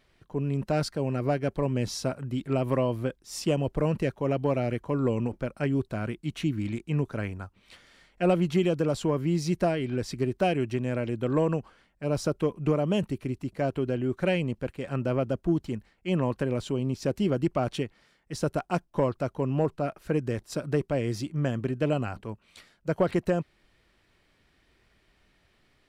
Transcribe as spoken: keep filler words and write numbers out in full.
con in tasca una vaga promessa di Lavrov: siamo pronti a collaborare con l'ONU per aiutare i civili in Ucraina. Alla vigilia della sua visita, il segretario generale dell'ONU era stato duramente criticato dagli ucraini perché andava da Putin e inoltre la sua iniziativa di pace è stata accolta con molta freddezza dai paesi membri della NATO. Da qualche tempo